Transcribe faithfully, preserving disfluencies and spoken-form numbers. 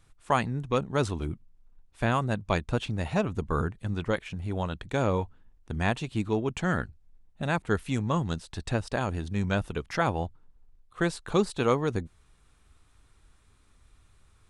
frightened but resolute, found that by touching the head of the bird in the direction he wanted to go, the magic eagle would turn, and after a few moments to test out his new method of travel, Chris coasted over the